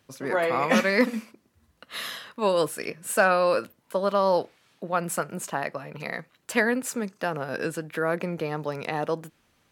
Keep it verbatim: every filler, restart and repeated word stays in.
supposed to be right. a comedy. Well, we'll see. So the little one-sentence tagline here. Terrence McDonough is a drug and gambling-addled